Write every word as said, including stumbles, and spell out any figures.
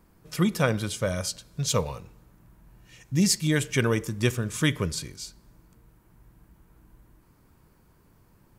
three times as fast, and so on. These gears generate the different frequencies.